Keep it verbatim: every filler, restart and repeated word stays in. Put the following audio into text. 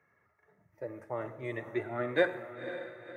thin client unit behind it.